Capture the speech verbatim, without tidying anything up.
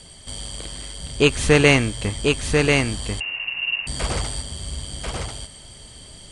Excelente, excelente.